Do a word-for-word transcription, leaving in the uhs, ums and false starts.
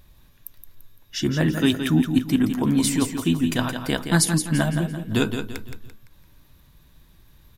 J'ai malgré tout été le premier surpris du caractère insoutenable de